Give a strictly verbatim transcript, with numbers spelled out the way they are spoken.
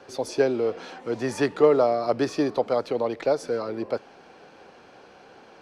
L'essentiel des écoles à baisser les températures dans les classes.